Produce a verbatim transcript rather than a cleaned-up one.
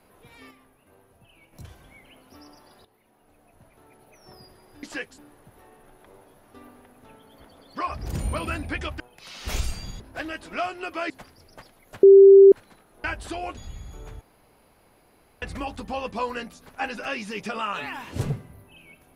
Six. Right. Well then, pick up the and let's learn the base. That sword. It's multiple opponents and it's easy to line.